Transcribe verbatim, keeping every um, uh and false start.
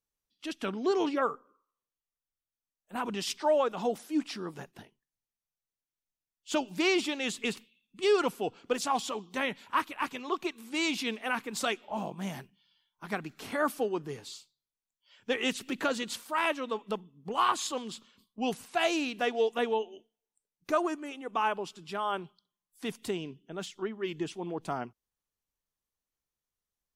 Just a little yurt. And I would destroy the whole future of that thing. So vision is, is beautiful, but it's also dangerous. I can, I can look at vision and I can say, oh man, I got to be careful with this. It's because it's fragile. The, the blossoms will fade. They will, they will. Go with me in your Bibles to John fifteen, and let's reread this one more time.